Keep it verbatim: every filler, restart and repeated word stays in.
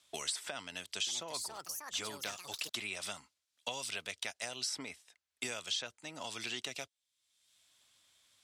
Års fem minuters sagor, Yoda och greven av Rebecca L. Smith i översättning av Ulrika Kapp.